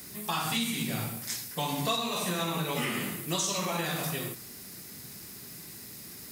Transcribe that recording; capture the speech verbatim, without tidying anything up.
pacífica con todos los ciudadanos de Logroño, no solo el barrio de Estación.